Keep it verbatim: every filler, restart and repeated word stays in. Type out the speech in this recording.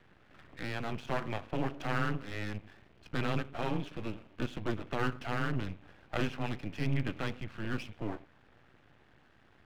and I'm starting my fourth term, and it's been unopposed for the, this will be the third term, and I just want to continue to thank you for your support.